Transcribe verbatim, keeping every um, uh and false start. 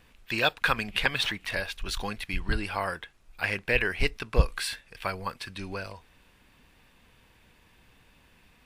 The upcoming chemistry test was going to be really hard. I had better hit the books if I want to do well.